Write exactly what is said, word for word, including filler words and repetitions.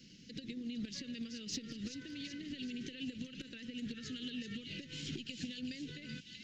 Que es una inversión de más de doscientos veinte millones del Ministerio del Deporte a través del Instituto Nacional del Deporte y que finalmente